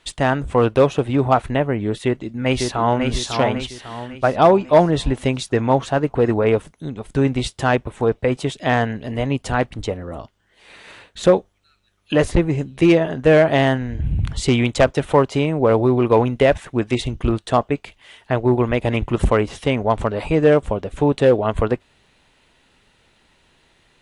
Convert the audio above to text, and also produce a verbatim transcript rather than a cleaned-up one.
understand, for those of you who have never used it, it may sound it may strange, sound, but I honestly think it's the most adequate way of, of doing this type of web pages and, and any type in general. So let's leave it there, there and see you in chapter fourteen, where we will go in depth with this include topic, and we will make an include for each thing, one for the header, for the footer, one for the